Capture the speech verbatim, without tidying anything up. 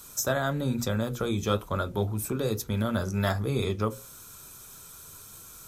بستر امن اینترنت را ایجاد کند با حصول اطمینان از نحوه اجرا